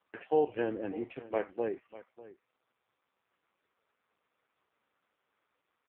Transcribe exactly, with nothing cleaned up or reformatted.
I told him, and he took my place.